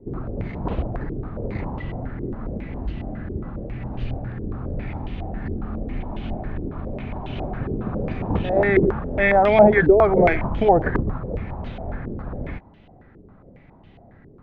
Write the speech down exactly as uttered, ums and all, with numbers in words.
Hey, hey, I don't want to hit your dog with my fork.